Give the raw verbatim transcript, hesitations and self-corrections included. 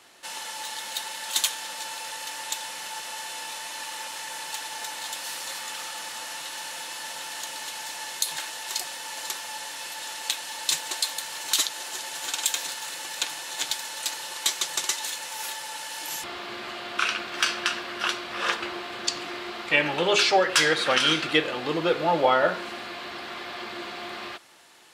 Okay, I'm a little short here, so I need to get a little bit more wire.